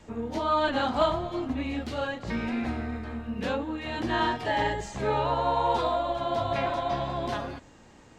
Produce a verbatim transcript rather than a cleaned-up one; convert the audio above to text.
You wanna hold me, but you know you're not that strong.